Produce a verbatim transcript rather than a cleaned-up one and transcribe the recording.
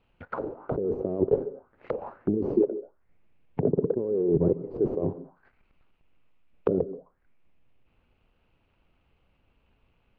Très simple. Mais c'est... Oui, oui, c'est ça. Ouais.